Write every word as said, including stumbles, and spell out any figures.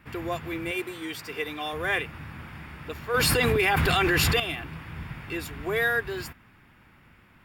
to what we may be used to hitting already. The first thing we have to understand is where does